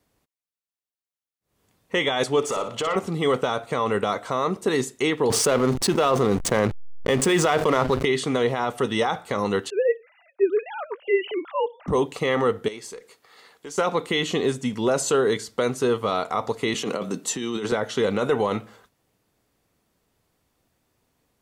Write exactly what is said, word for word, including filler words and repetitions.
Hey guys, what's up? Jonathan here with app calendar dot com. Today's April seventh, two thousand ten, and today's iPhone application that we have for the app calendar today is an application called ProCamera Basic. This application is the lesser expensive uh, application of the two. There's actually another one